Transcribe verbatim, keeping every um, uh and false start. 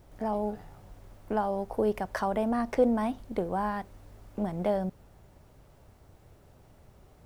เราเราคุยกับเขาได้มากขึ้นไหมหรือว่าเหมือนเดิม